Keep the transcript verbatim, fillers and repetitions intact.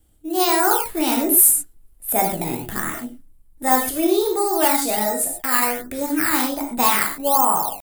"No, Prince," said the magpie. "The three bulrushes are behind that wall."